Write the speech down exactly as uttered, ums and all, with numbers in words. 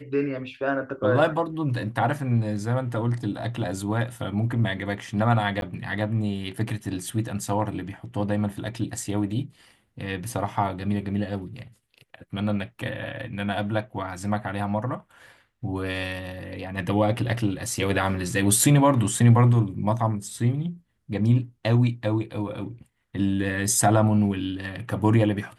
الدنيا مش فاهم انت والله كويس. برضو انت انت عارف ان زي ما انت قلت الاكل اذواق، فممكن ما يعجبكش، انما انا عجبني عجبني فكره السويت اند ساور اللي بيحطوها دايما في الاكل الاسيوي دي. آه، بصراحه جميله جميله قوي يعني. اتمنى انك آه، ان انا اقابلك واعزمك عليها مره، ويعني ادوقك الاكل الاسيوي ده عامل ازاي. والصيني برضو، الصيني برضو المطعم الصيني جميل قوي قوي قوي قوي. السلمون والكابوريا اللي بيحطوها